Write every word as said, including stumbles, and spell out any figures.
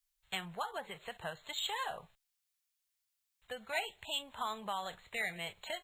And what was it supposed to show? The Great Ping Pong Ball Experiment took